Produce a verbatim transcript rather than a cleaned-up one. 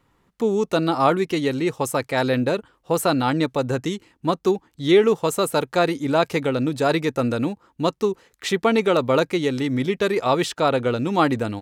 ಟಿಪ್ಪುವು ತನ್ನ ಆಳ್ವಿಕೆಯಲ್ಲಿ ಹೊಸ ಕ್ಯಾಲೆಂಡರ್, ಹೊಸ ನಾಣ್ಯ ಪದ್ಧತಿ ಮತ್ತು ಏಳು ಹೊಸ ಸರ್ಕಾರಿ ಇಲಾಖೆಗಳನ್ನು ಜಾರಿಗೆ ತಂದನು ಮತ್ತು ಕ್ಷಿಪಣಿಗಳ ಬಳಕೆಯಲ್ಲಿ ಮಿಲಿಟರಿ ಆವಿಷ್ಕಾರಗಳನ್ನು ಮಾಡಿದನು.